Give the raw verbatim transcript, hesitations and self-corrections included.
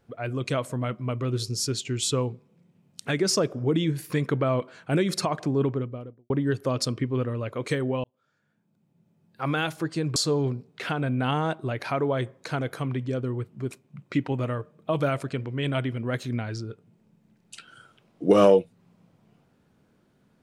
I look out for my, my brothers and sisters. So I guess, like, what do you think about, I know you've talked a little bit about it, but what are your thoughts on people that are like, okay, well, I'm African, so kind of not, like, how do I kind of come together with, with people that are of African, but may not even recognize it? Well,